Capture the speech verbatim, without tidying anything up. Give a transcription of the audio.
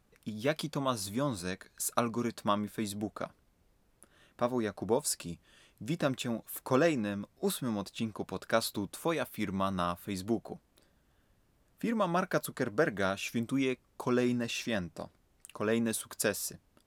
Jaki to ma związek z algorytmami Facebooka? Paweł Jakubowski, witam Cię w kolejnym, ósmym odcinku podcastu Twoja firma na Facebooku. Firma Marka Zuckerberga świętuje kolejne święto, kolejne sukcesy.